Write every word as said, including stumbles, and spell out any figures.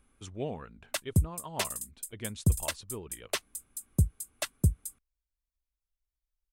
is warned, if not armed, against the possibility of